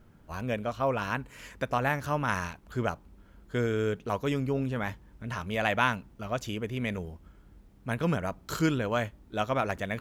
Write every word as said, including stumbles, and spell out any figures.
ว่าเงินก็เข้าร้านแต่ตอนแรกเข้ามาคือแบบคือเราก็ยุ่งๆใช่ไหมมันถามมีอะไรบ้างเราก็ชี้ไปที่เมนูมันก็เหมือนแบบขึ้นเลยเว้ยแล้วก็แบบหลังจากนั้น